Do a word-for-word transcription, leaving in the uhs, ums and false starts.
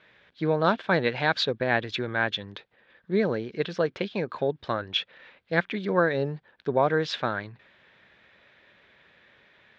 You will not find it half so bad as you imagined. Really, it is like taking a cold plunge. After you are in, the water is fine.